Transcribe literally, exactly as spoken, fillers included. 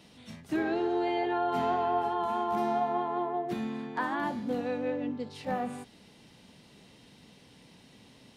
Through it all, I've learned to trust.